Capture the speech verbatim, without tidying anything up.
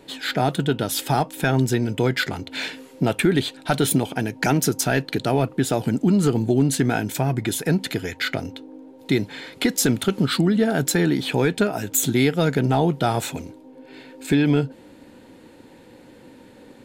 startete das Farbfernsehen in Deutschland. Natürlich hat es noch eine ganze Zeit gedauert, bis auch in unserem Wohnzimmer ein farbiges Endgerät stand. Den Kids im dritten Schuljahr erzähle ich heute als Lehrer genau davon. Filme,